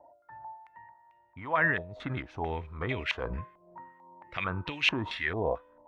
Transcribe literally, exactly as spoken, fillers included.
愚顽人心里说没有神，他们都是邪恶，